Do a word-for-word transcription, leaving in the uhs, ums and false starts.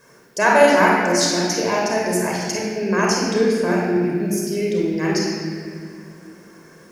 Dabei ragt das Stadttheater des Architekten Martin Dülfer im Jugendstil dominant hervor.